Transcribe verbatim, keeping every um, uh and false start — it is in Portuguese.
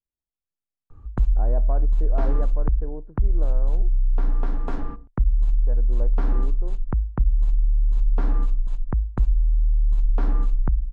Aí apareceu, aí apareceu outro vilão, que era do Lex Luthor.